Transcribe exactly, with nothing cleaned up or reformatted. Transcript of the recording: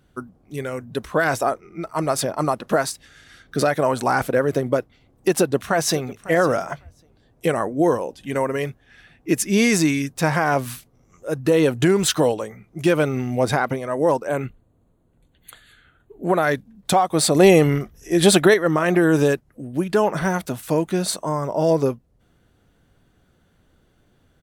you know, depressed. I, I'm not saying I'm not depressed because I can always laugh at everything, but it's a depressing, it's a depressing era in our world. You know what I mean? It's easy to have a day of doom scrolling given what's happening in our world. And when I talk with Salim, it's just a great reminder that we don't have to focus on all the